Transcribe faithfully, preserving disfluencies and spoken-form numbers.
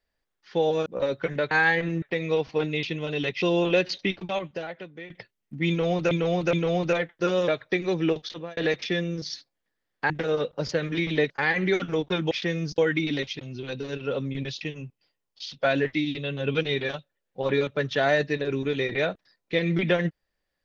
for uh, conducting of a nation one election. So let's speak about that a bit. We know that know that know that the conducting of Lok Sabha elections and uh, assembly elect and your local elections, body elections, whether a municipality in an urban area or your panchayat in a rural area, can be done